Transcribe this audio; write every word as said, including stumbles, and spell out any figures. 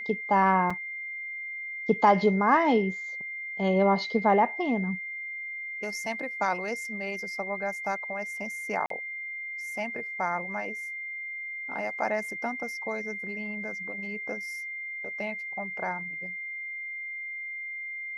que tá, que tá demais, é, eu acho que vale a pena. Eu sempre falo, esse mês eu só vou gastar com o essencial. Sempre falo, mas aí aparecem tantas coisas lindas, bonitas, eu tenho que comprar, amiga.